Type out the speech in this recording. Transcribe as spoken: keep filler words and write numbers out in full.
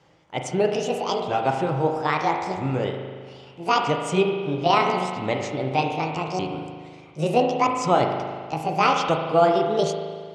Als mögliches Endlager für hochradioaktiven Müll. Seit Jahrzehnten wehren sich die Menschen im Wendland dagegen. Sie sind überzeugt, dass der Salzstock Gorleben nicht